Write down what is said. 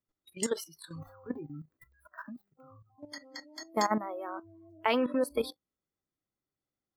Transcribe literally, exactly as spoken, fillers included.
Schwierig, sich zu entschuldigen. Das kannst du doch. Ja, naja. Eigentlich müsste ich